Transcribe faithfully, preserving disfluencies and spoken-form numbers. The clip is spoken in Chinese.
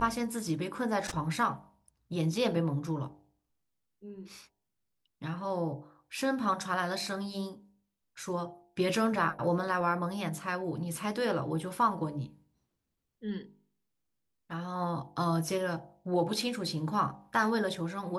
发现自己被困在床上，眼睛也被蒙住了，嗯然后身旁传来了声音，说：“别挣扎，我们来玩蒙眼猜物，你猜对了，我就放过你。”嗯然后呃，接着我不清楚情况，但为了求生，我